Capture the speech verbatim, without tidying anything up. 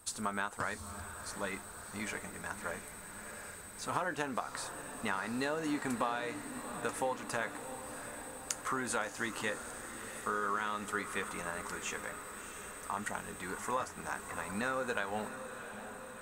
Just did my math right. It's late. Usually I can do math right. So one hundred ten bucks. Now I know that you can buy the Folgertech Peruze i three kit for around three fifty, and that includes shipping. I'm trying to do it for less than that, and I know that I won't